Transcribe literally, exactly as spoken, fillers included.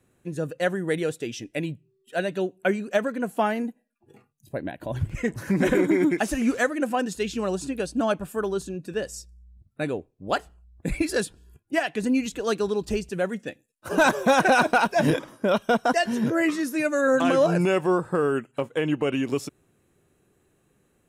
of every radio station, and he and I go, "Are you ever gonna find?" It's probably Matt calling me. I said, "Are you ever gonna find the station you want to listen to?" He goes, "No, I prefer to listen to this." And I go, "What?" And he says, "Yeah, because then you just get like a little taste of everything." that, that's the craziest thing I've ever heard in my I've life. I've never heard of anybody listening.